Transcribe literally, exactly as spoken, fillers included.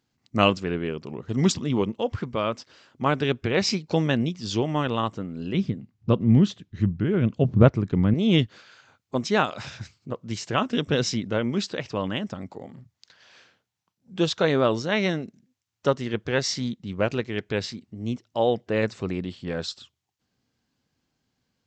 na de Tweede Wereldoorlog. Het moest opnieuw worden opgebouwd, maar de repressie kon men niet zomaar laten liggen. Dat moest gebeuren op wettelijke manier. Want ja, die straatrepressie, daar moest echt wel een eind aan komen. Dus kan je wel zeggen dat die repressie, die wettelijke repressie, niet altijd volledig juist